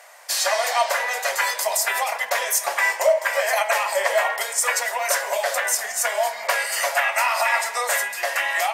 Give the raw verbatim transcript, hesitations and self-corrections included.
Šalej a brunete, vlastní farby pěcku, opě a nahé a bez oček v lesku, ho tak svícom a naháže to studí.